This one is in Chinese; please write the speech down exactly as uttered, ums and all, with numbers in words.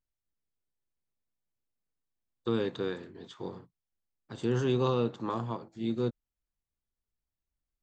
对对，没错，啊，其实是一个蛮好一个。